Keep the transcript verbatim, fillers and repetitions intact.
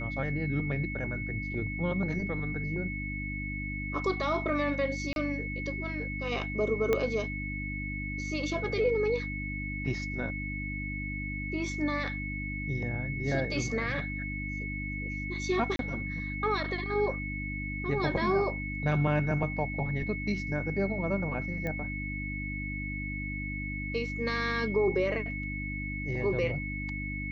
Nah, soalnya dia dulu main di Preman Pensiun. Mau nonton nggak sih Preman Pensiun? Aku tahu Preman Pensiun, itu pun kayak baru-baru aja. Si siapa tadi namanya? Tisna. Tisna. Iya, dia. Si Tisna. Si, Tisna siapa? Aku nggak tahu. Aku nggak ya, tahu. Nama-nama tokohnya itu Tisna, tapi aku nggak tahu nama aslinya siapa. Tisna Gober. Iya, Gober. Coba.